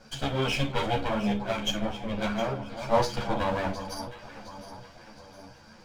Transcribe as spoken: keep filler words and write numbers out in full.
داشته باشید با یه دانه پرچمک میدهد خواست خداوند است.